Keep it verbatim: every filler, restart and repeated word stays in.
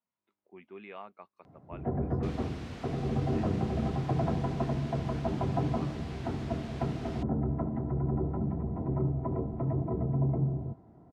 kui tuli aeg hakata palkadesse